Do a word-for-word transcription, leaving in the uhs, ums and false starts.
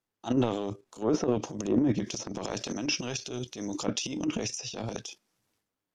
Andere, größere Probleme gibt es im Bereich der Menschenrechte, Demokratie und Rechtssicherheit.